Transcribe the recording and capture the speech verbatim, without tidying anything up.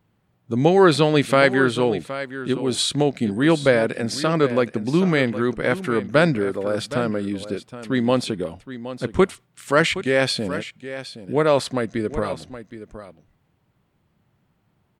The mower is only five years old. It was smoking real bad and sounded like the Blue Man Group after a bender the last time I used it, three months ago. I put fresh gas in it. What else might be the problem?